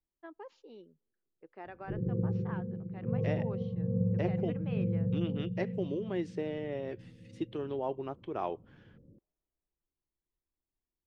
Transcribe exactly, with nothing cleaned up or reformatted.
Tampa sim. Eu quero agora tampa assado, eu não quero mais É, roxa. Eu é, quero com, vermelha. Uhum, é comum, mas é, se tornou algo natural.